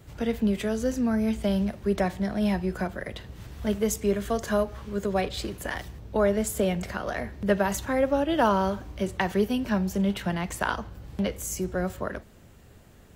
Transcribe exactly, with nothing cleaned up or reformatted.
But if neutrals is more your thing, we definitely have you covered. Like this beautiful taupe with a white sheet set, or this sand color. The best part about it all is everything comes in a twin X L, and it's super affordable.